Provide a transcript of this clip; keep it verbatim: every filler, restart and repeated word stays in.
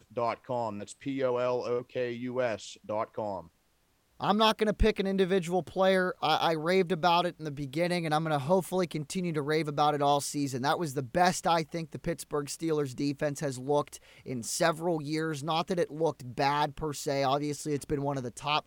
dot com. That's P O L O K U S dot com. I'm not going to pick an individual player. I, I raved about it in the beginning, and I'm going to hopefully continue to rave about it all season. That was the best I think the Pittsburgh Steelers defense has looked in several years. Not that it looked bad per se. Obviously, it's been one of the top